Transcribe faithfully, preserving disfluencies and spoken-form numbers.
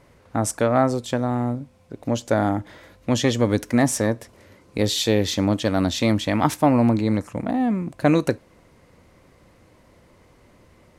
ההזכרה הזאת שלה, זה כמו שאתה, כמו שיש בבית כנסת, יש שמות של אנשים שהם אף פעם לא מגיעים לכלום, הם קנו את